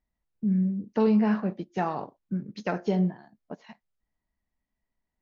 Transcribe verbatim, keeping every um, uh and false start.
嗯，都应该会比较嗯比较艰难，我猜。